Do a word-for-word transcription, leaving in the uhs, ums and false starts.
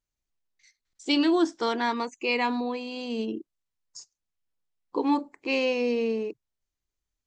Sí me gustó, nada más que era muy, como que